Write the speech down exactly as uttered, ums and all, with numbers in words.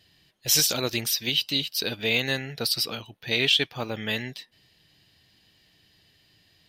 Es ist allerdings wichtig zu erwähnen, dass das Europäische Parlament